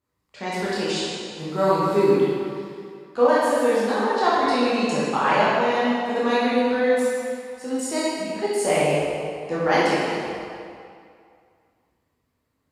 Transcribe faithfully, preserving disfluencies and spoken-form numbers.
transportation, and growing food. Colette says there's not much opportunity to buy up land for the migrating birds, so instead you could say they're renting it.